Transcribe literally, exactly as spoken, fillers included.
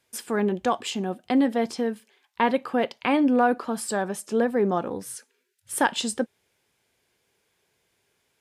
for an adoption of innovative, adequate and low-cost service delivery models, such as the